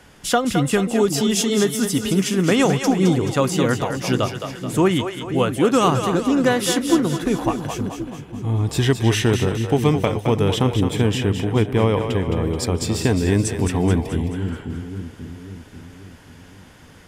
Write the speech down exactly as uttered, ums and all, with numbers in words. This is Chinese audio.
商品券过期是因为自己平时没有注意有效期而导致的，所以我觉得啊，这个应该是不能退款的，是吗？啊、呃，其实不是的，部分百货的商品券是不会标有这个有效期限的，因此不成问题。